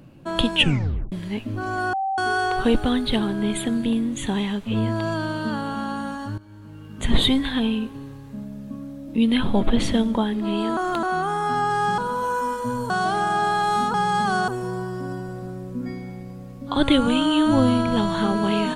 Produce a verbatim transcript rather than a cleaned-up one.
竭盡全力去幫助你身邊所有嘅人，就算係與你毫不相關嘅人。我哋永遠會留下遺